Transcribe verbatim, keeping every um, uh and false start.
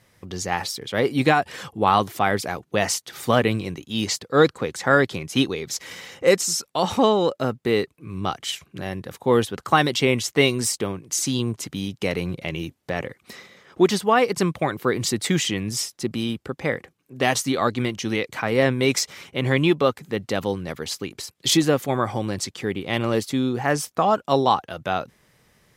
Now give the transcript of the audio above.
disasters, right? You got wildfires out west, flooding in the east, earthquakes, hurricanes, heat waves. It's all a bit much. And of course, with climate change, things don't seem to be getting any better. Which is why it's important for institutions to be prepared. That's the argument Juliette Kayyem makes in her new book, The Devil Never Sleeps. She's a former Homeland Security analyst who has thought a lot about